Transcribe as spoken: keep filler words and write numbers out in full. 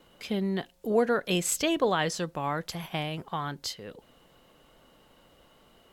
can order a stabilizer bar to hang onto.